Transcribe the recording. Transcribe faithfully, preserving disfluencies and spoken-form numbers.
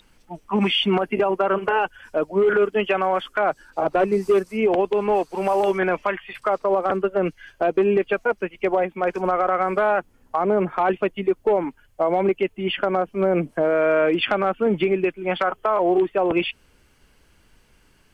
кылмыш ишинин материалдарында күбөлөрдүн жана башка далилдерди одоно бурмалоо менен фальсификаталагандыгын белгилеп жатат. Текебаевдин айтымына караганда анын Альфа Телеком мамлекеттик ишканасынын ишканасынын жеңилдетилген шартта Орусиялык иш